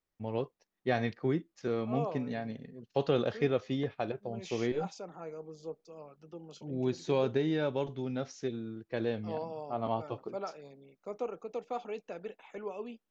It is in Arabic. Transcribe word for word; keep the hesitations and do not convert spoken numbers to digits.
الإمارات يعني الكويت آه، ممكن اه يعني يعني الفترة الكويت الأخيرة في حالات مش عنصرية. احسن حاجة بالظبط، اه ضد المصريين كتير جدا. والسعودية برضو نفس الكلام يعني اه على ما ف- فلا أعتقد. يعني قطر قطر فيها حرية تعبير حلوة قوي.